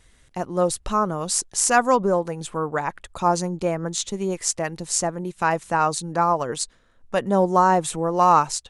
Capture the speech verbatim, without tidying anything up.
At Los Panos, several buildings were wrecked, causing damage to the extent of seventy-five thousand dollars, but no lives were lost.